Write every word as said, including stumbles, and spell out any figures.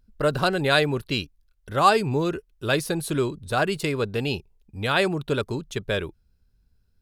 ప్రధాన న్యాయమూర్తి రాయ్ మూర్ లైసెన్సులు జారీ చేయవద్దని న్యాయమూర్తులకు చెప్పారు.